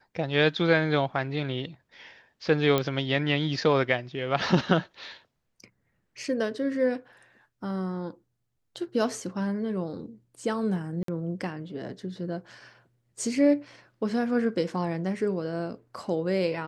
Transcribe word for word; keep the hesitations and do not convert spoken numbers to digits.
感觉住在那种环境里，甚至有什么延年益寿的感觉吧。是的，就是，嗯，就比较喜欢那种江南那种感觉，就觉得，其实我虽然说是北方人，但是我的口味，然